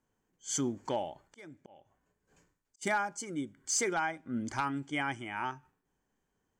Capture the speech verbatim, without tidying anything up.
事故警报，请进入室内，毋通惊吓。